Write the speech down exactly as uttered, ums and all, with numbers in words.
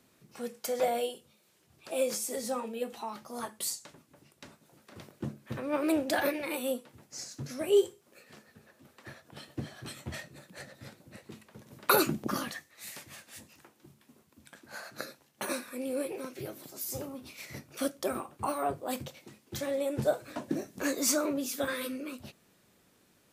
But today is the zombie apocalypse. I'm running down a street. Oh God. And you might not be able to see me, but there are like trillions of zombies behind me.